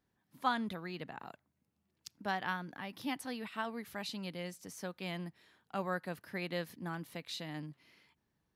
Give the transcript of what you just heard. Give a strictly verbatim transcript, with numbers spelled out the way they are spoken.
fun to read about. But um, I can't tell you how refreshing it is to soak in a work of creative nonfiction.